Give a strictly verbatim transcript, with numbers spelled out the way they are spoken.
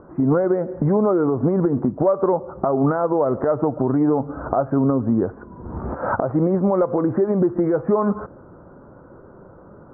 diecinueve y uno de dos mil veinticuatro, aunado al caso ocurrido hace unos días. Asimismo, la Policía de Investigación